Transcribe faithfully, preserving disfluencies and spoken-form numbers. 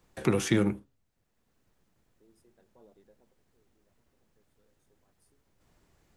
explosión. Sí, sí, tal cual. Ahorita está como que, digamos, como que en su, en su máximo.